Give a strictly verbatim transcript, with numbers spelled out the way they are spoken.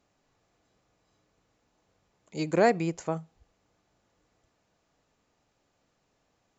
игра битва